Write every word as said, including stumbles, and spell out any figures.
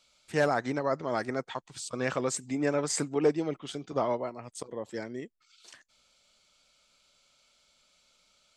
فيها العجينه، بعد ما العجينه تتحط في الصينيه خلاص اديني انا بس البوله دي، ومالكوش انت دعوه بقى، انا هتصرف يعني.